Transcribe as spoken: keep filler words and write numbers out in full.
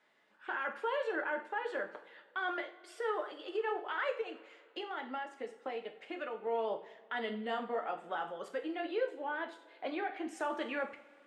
Our pleasure, our pleasure. Um, so, you know, I think Elon Musk has played a pivotal role on a number of levels. But, you know, you've watched, and you're a consultant, you're a